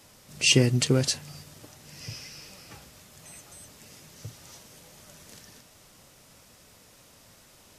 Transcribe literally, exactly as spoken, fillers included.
shared into it.